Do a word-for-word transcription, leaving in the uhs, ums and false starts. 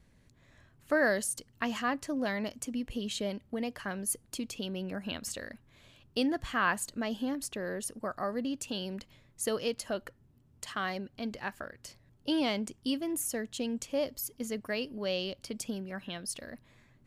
First, I had to learn to be patient when it comes to taming your hamster. In the past, my hamsters were already tamed, so it took time and effort. And even searching tips is a great way to tame your hamster.